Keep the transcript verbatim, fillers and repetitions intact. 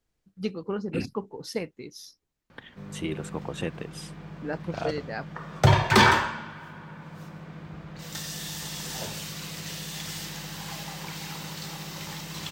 Llegó a conocer los cocosetes. Sí, los cocosetes. La prosperidad. Claro.